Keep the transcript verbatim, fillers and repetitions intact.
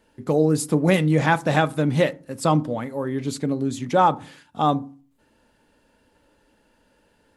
The goal is to win. You have to have them hit at some point, or you're just going to lose your job. Um,